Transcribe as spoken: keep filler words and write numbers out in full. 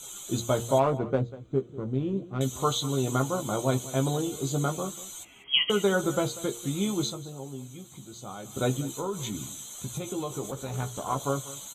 is by far the best fit for me. I'm personally a member. My wife, Emily, is a member. Whether they're the best fit for you is something only you can decide, but I do urge you to take a look at what they have to offer